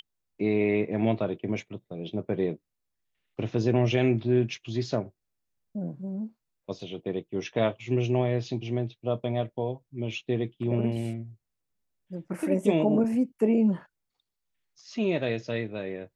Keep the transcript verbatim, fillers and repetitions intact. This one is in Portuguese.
é, é montar aqui umas prateleiras na parede para fazer um género de disposição. Uhum. Ou seja, ter aqui os carros, mas não é simplesmente para apanhar pó, mas ter aqui um... De preferência um... com uma vitrine. Sim, era essa a ideia.